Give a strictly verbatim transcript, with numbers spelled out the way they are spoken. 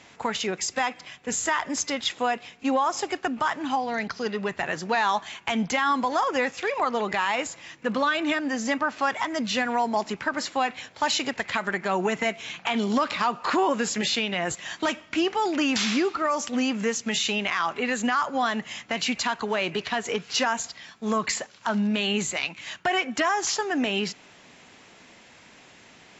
Of course, you expect the satin stitch foot. You also get the buttonholer included with that as well. And down below there are three more little guys: the blind hem, the zipper foot, and the general multi-purpose foot. Plus, you get the cover to go with it. And look how cool this machine is. Like, people leave, you girls leave this machine out. It is not one that you tuck away because it just looks amazing. But it does some amazing